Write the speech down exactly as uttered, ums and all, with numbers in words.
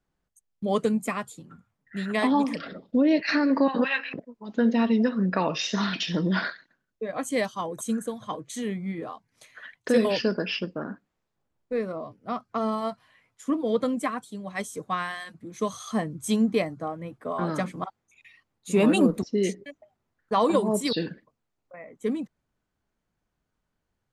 摩登家庭，你应该哦，你肯定我也看过，我也看过《摩登家庭》，就很搞笑，真的。对，而且好轻松，好治愈啊。就对，是的，是的。对的，然后呃，除了摩登家庭，我还喜欢，比如说很经典的那个叫什嗯，么《绝老友命毒师》记。《老友哦，记》。这对，《绝命